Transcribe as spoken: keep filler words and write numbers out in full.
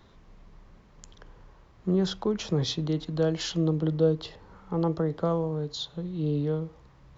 мне скучно сидеть и дальше наблюдать она прикалывается и ее